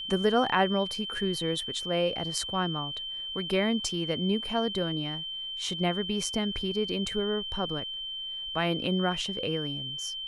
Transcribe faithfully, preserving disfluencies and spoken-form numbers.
The little Admiralty cruisers which lay at Esquimalt were guarantee that New Caledonia should never be stampeded into a republic by an inrush of aliens.